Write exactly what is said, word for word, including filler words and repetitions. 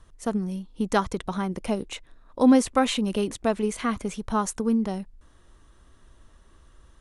Suddenly, he darted behind the coach, almost brushing against Beverly's hat as he passed the window.